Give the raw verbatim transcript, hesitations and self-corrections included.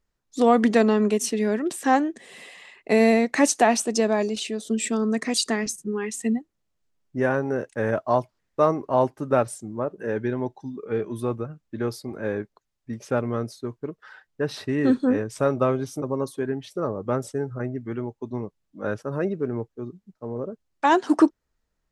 Zor bir dönem geçiriyorum. Sen e, kaç derste cebelleşiyorsun şu anda? Kaç dersin var senin? Yani e, alttan altı dersim var. E, benim okul e, uzadı. Biliyorsun e, bilgisayar mühendisliği okuyorum. Ya Hı şeyi hı. e, sen daha öncesinde bana söylemiştin ama ben senin hangi bölüm okuduğunu e, sen hangi bölüm okuyordun tam olarak? Ben hukuk